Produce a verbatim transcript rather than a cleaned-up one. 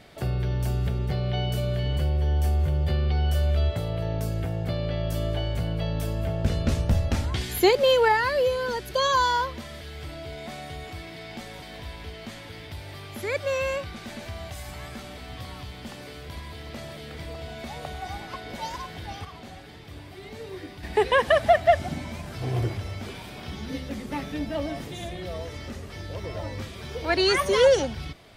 Sydney, where are you? Let's go. Sydney. What do you see?